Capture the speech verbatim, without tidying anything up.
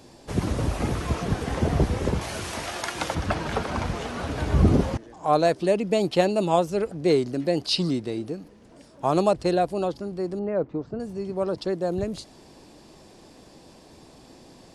Aletleri ben kendim hazır değildim. Ben Çili'deydim. Hanıma telefon açtım, dedim ne yapıyorsunuz? Dedi valla çay demlemiş.